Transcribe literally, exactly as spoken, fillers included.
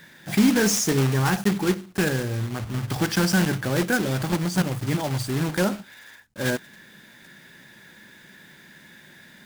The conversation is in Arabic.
في بس الجامعات في الكويت آه، ما ما بتاخدش مثلا غير كويتا، لو هتاخد مثلا وافدين او مصريين وكده.